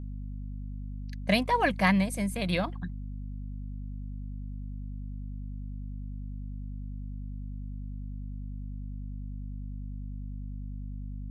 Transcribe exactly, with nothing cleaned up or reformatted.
¿treinta volcanes? ¿En serio?